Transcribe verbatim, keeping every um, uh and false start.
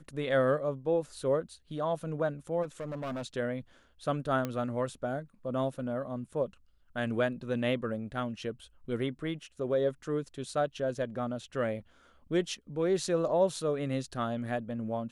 the error of both sorts, he often went forth from the monastery, sometimes on horseback, but oftener on foot, and went to the neighboring townships, where he preached the way of truth to such as had gone astray, which Boisil also in his time had been wont